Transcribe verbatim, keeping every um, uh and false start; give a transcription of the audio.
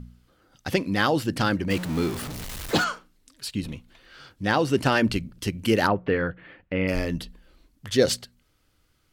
I think now's the time to make a move. Excuse me. Now's the time to to get out there and just